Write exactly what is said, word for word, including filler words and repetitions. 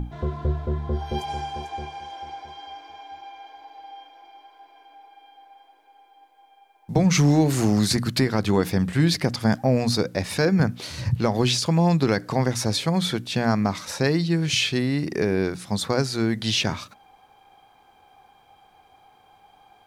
Bonjour, vous écoutez Radio F M plus, quatre-vingt-onze F M. L'enregistrement de la conversation se tient à Marseille chez euh, Françoise Guichard.